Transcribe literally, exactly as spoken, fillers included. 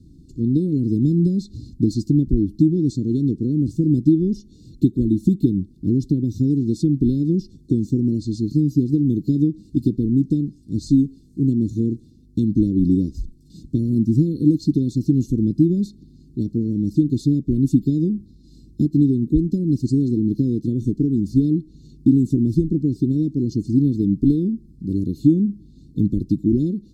responder a las demandas del sistema productivo desarrollando programas formativos que cualifiquen a los trabajadores desempleados conforme a las exigencias del mercado y que permitan así una mejor empleabilidad. Para garantizar el éxito de las acciones formativas, la programación que se ha planificado ha tenido en cuenta las necesidades del mercado de trabajo provincial y la información proporcionada por las oficinas de empleo de la región, en particular